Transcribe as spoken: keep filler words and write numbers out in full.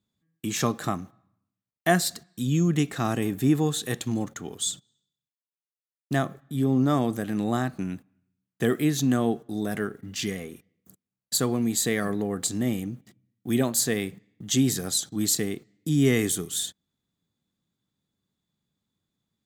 He shall come. Est judicare vivos et mortuos. Now, you'll know that in Latin, there is no letter J. So when we say our Lord's name, we don't say Jesus, we say Iesus.